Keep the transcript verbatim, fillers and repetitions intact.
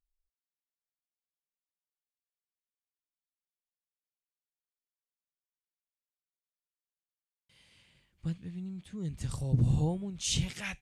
باید ببینیم تو انتخاب هامون چقدر